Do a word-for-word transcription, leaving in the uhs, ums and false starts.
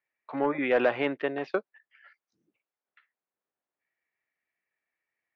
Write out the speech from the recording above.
cómo vivía la gente en eso.